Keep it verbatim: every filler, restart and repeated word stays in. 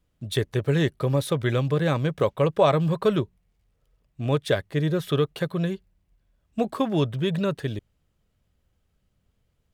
ଯେତେବେଳେ ଏକ ମାସ ବିଳମ୍ବରେ ଆମେ ପ୍ରକଳ୍ପ ଆରମ୍ଭ କଲୁ, ମୋ ଚାକିରିର ସୁରକ୍ଷାକୁ ନେଇ ମୁଁ ଖୁବ୍ ଉଦ୍‌ବିଗ୍ନ ଥିଲି।